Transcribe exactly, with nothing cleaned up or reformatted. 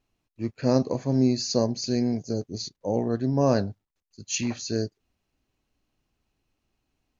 "You can't offer me something that is already mine," the chief said.